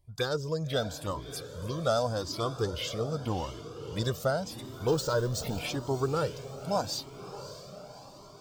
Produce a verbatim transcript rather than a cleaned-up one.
Dazzling gemstones. Blue Nile has something she'll adore. Need it fast? Most items can ship overnight. Plus,